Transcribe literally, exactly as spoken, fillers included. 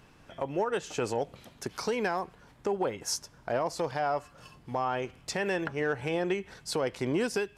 a mortise chisel to clean out the waste. I also have my tenon here handy so I can use it